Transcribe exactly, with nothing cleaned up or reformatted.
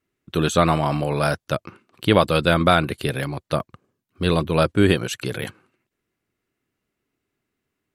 tuli sanomaan mulle, että kiva toi teidän bändikirja, mutta milloin tulee pyhimyskirja?